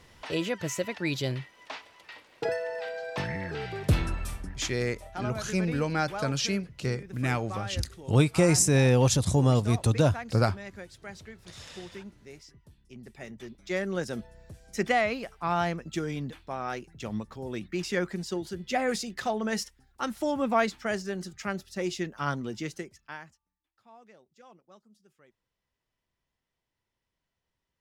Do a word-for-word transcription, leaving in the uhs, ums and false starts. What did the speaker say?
Asia Pacific region. שלוקחים לא מעט אנשים כבני ערובה. רועי קייס, ראש התחום הערבי, תודה. תודה. Today, I'm joined by John McCauley, B C O consultant, J O C columnist, and former Vice President of Transportation and Logistics at Cargill. John, welcome to the Freight.